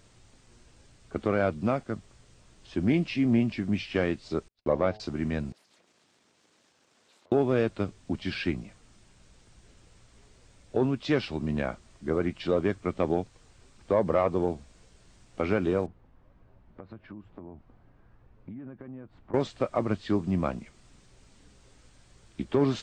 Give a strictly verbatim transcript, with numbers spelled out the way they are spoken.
которая, однако, все меньше и меньше вмещается в словарь современности. Слово это — утешение. «Он утешил меня», — говорит человек про того, кто обрадовал, пожалел, посочувствовал и, наконец, просто обратил внимание. И то же